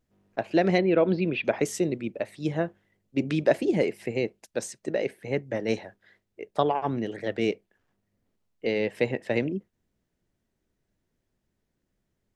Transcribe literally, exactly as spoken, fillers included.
افلام هاني رمزي مش بحس ان بيبقى فيها بي- بيبقى فيها افيهات، بس بتبقى افيهات بلاهة طالعة من الغباء. آه، فاه- فاهمني؟